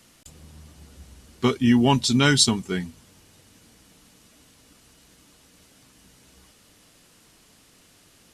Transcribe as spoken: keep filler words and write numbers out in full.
But you want to know something.